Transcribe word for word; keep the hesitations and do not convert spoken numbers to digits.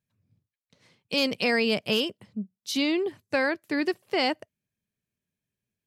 In Area eight, June third through the fifth,